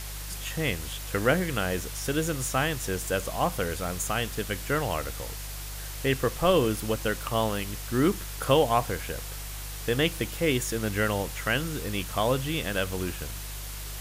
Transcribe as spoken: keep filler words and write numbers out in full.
changed to recognize citizen scientists as authors on scientific journal articles. They propose what they're calling group co-authorship. They make the case in the journal Trends in Ecology and Evolution.